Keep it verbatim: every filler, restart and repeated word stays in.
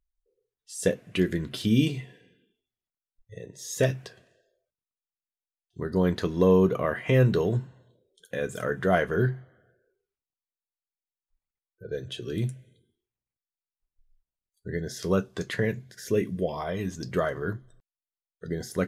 set driven key and set. We're going to load our handle as our driver eventually. We're going to select the translate Y as the driver. We're going to select